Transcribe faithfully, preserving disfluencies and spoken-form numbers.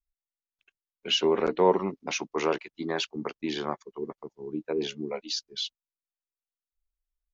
El seu retorn va suposar que Tina es convertís en la fotògrafa favorita dels muralistes.